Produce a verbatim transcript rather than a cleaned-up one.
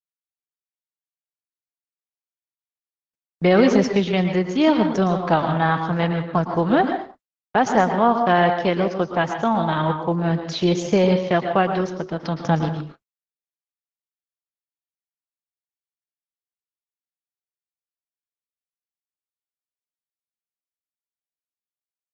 Ben oui, c'est ce que je viens de dire. Donc, euh, on a quand même un point commun. Va savoir euh, quel autre passe-temps on a en commun. Tu essaies de faire quoi d'autre dans ton temps libre?